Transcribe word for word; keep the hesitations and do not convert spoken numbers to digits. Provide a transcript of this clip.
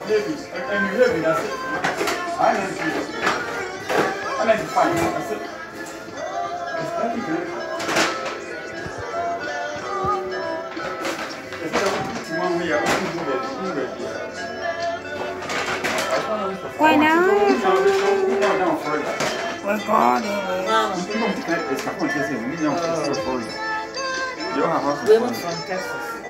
Ladies, and you hear me, that's it. I know you. I like to fight, that's it. It's very good. If you don't want me, I won't do it. You ready? Why not? We're gone. We're from Texas.